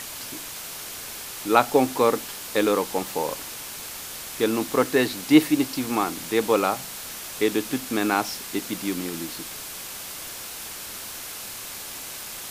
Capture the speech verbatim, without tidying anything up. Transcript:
la Concorde et l'Euroconfort. Qu'elle nous protège définitivement d'Ebola et de toute menace épidémiologique.